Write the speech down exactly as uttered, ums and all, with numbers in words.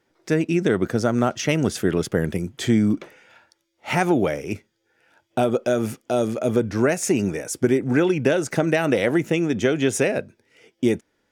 either, because I'm not shameless, fearless parenting, to have a way of, of, of, of addressing this. But it really does come down to everything that Joe just said. It's